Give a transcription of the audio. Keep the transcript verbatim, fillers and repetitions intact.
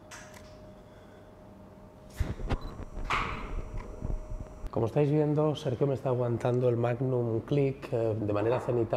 Como estáis viendo, Sergio me está aguantando el Magnum Click eh, de manera cenital.